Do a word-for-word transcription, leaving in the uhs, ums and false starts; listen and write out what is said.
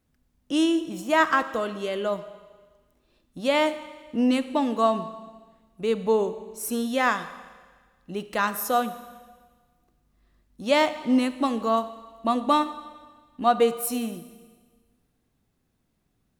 I via atɔliɛ lɔ yɛ nne kpɔngɔm bebo sinya likansɔny yɛ nne kpɔngɔ kpɔngbɔn mɔbeti